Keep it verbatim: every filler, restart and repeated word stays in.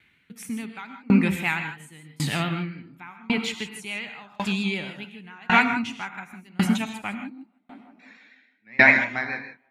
Dutzende Banken gefährdet sind. Ähm, warum jetzt speziell auch die Regionalbanken, Sparkassen, Genossenschaftsbanken? Ja, ich meine,